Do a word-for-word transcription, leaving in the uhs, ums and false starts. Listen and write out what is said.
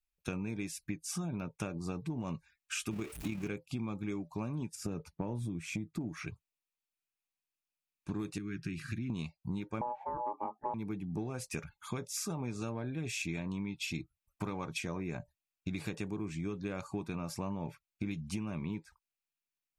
Тоннелей специально так задуман, чтобы игроки могли уклониться от ползущей туши. Против этой хрени не помешает какой-нибудь бластер, хоть самый завалящий, а не мечи, проворчал я. Или хотя бы ружье для охоты на слонов, или динамит.